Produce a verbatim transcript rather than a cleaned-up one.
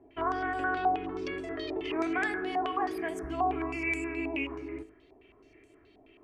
You remind me of West Side Story.